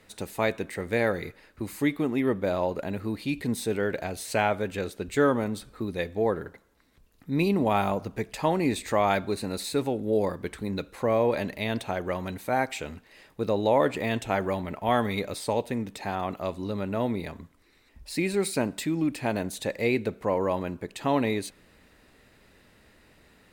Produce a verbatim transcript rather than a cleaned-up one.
to fight the Treveri, who frequently rebelled and who he considered as savage as the Germans who they bordered. Meanwhile, the Pictones tribe was in a civil war between the pro- and anti-Roman faction, with a large anti-Roman army assaulting the town of Limonomium. Caesar sent two lieutenants to aid the pro-Roman Pictones.